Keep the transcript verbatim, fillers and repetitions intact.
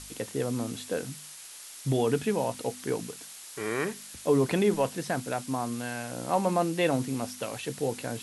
negativa mönster. Både privat och på jobbet. Mm. Och då kan det ju vara till exempel att man, ja, men man det är någonting man stör sig på kanske.